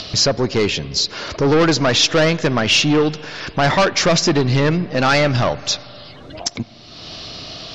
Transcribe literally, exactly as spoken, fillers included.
supplications. The Lord is my strength and my shield. My heart trusted in him, and I am helped.